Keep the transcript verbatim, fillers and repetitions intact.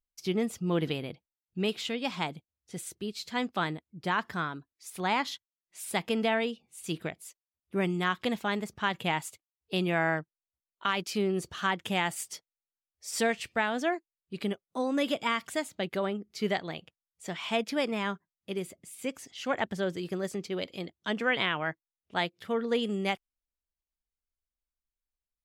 students motivated. Make sure you head to speechtimefun.com slash secondary secrets. You are not going to find this podcast in your iTunes podcast search browser. You can only get access by going to that link. So head to it now. It is six short episodes that you can listen to it in under an hour, like totally net